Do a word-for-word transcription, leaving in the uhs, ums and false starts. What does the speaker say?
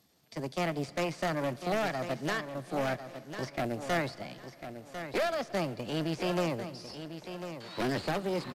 to the Kennedy Space Center in Florida, but not before this coming Thursday. You're listening to A B C News. When the Soviets